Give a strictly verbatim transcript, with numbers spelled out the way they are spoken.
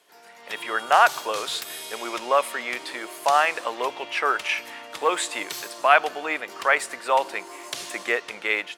And if you are not close, then we would love for you to find a local church close to you that's Bible-believing, Christ-exalting, and to get engaged.